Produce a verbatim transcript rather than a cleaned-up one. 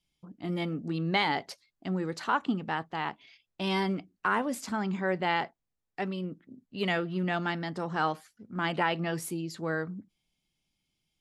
and then we met and we were talking about that. And I was telling her that, I mean, you know, you know, my mental health, my diagnoses were